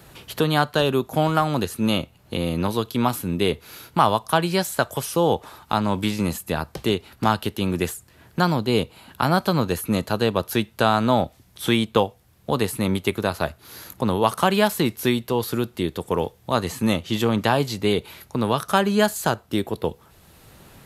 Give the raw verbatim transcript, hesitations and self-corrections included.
人に与える混乱をですね、えー、除きますんで、まあ分かりやすさこそ、あのビジネスであって、マーケティングです。なので、あなたのですね、例えばツイッターのツイートをですね、見てください。この分かりやすいツイートをするっていうところはですね、非常に大事で、この分かりやすさっていうこと、